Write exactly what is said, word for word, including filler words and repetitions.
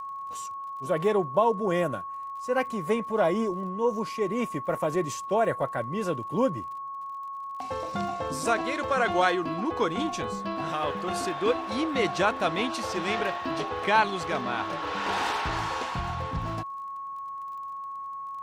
o zagueiro Balbuena. Será que vem por aí um novo xerife para fazer história com a camisa do clube? Zagueiro paraguaio no Corinthians? Ah, o torcedor imediatamente se lembra de Carlos Gamarra.